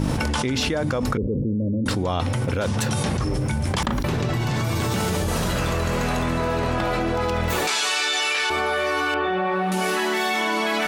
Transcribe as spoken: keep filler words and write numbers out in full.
Asia cup cricket tournament हुआ रद्द।